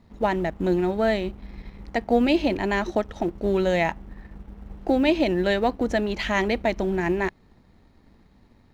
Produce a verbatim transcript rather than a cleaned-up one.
วันแบบมึงนะเว้ยแต่กูไม่เห็นอนาคตของกูเลยอะกูไม่เห็นเลยว่ากูจะมีทางได้ไปตรงนั้นอะ